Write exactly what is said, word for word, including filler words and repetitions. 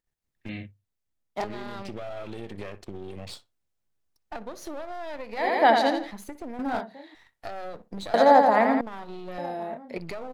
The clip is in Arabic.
مم. قولي لي انت انا بقى ليه رجعتي مصر؟ بص، هو انا رجعت عشان حسيت ان انا آه، مش قادره اتعامل مع ال- الجو